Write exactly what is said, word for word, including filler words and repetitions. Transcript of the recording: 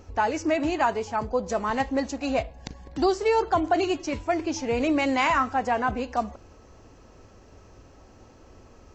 इकतालीस में भी राधेश्याम को जमानत मिल चुकी है। दूसरी ओर कंपनी की चिटफंड की श्रेणी में नए आंका जाना भी कंपनी